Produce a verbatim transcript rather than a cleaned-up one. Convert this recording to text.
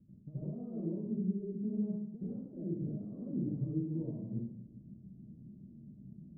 welcome you to my Step Center. I'm your host, Rob.